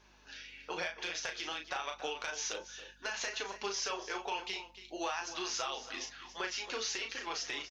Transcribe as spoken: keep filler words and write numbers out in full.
O Raptor está aqui na oitava colocação. Na sétima posição eu coloquei o As dos Alpes, uma skin que eu sempre gostei.